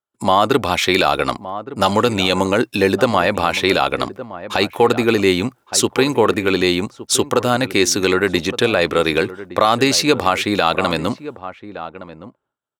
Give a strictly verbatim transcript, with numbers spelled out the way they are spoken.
മാതൃഭാഷയിലാകണം. നമ്മുടെ നിയമങ്ങൾ ലളിതമായ ഭാഷയിലാകണം. ഹൈക്കോടതികളിലെയും സുപ്രീം കോടതികളിലെയും സുപ്രധാന കേസുകളുടെ ഡിജിറ്റൽ ലൈബ്രറികൾ പ്രാദേശിക ഭാഷയിലാകണമെന്നും